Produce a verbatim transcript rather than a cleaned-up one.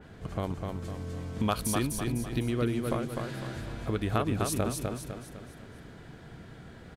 Ähm, ähm, ähm, macht Sinn in dem jeweiligen Fall, aber die haben das da.